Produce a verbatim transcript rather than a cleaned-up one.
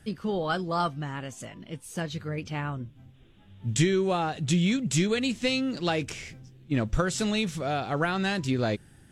Cool. I love Madison. It's such a great town. Do uh, do you do anything like, you know, personally uh, around that? Do you like